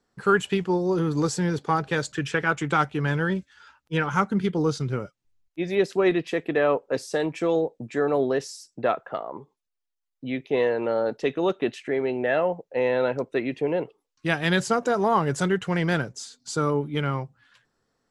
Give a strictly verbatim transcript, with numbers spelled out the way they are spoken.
encourage people who's listening to this podcast to check out your documentary. You know, how can people listen to it? Easiest way to check it out, essential journalists dot com. You can uh, take a look. It's streaming now, and I hope that you tune in. Yeah, and it's not that long. It's under twenty minutes. So, you know,